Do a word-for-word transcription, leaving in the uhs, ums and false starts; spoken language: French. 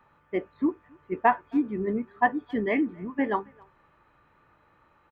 Cette soupe fait partie du menu traditionnel du Nouvel An.